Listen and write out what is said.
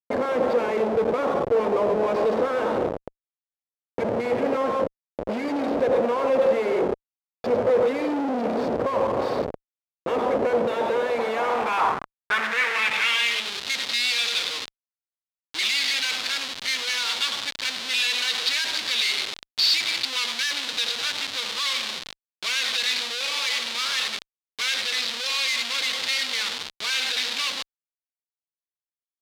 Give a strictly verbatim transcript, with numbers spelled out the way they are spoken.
culture is the backbone of our society. If we do not use technology to produce crops, Africans are dying younger than they were dying fifty years ago. We live in a country where Africans will energetically seek to amend the Statute of Rome while there is war in Mali, while there is war in Mauritania, while there is no